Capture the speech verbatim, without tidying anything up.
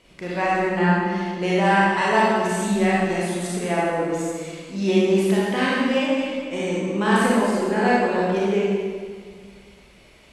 que Radio UNAM le da a la poesía y a sus creadores. Y en esta tarde, eh, más emocionada con la piel de